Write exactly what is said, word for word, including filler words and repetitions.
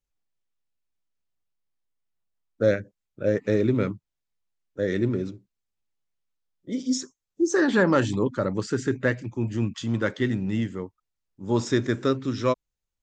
É, é, é ele mesmo. É ele mesmo. E, e c- e você já imaginou, cara, você ser técnico de um time daquele nível, você ter tantos jogos.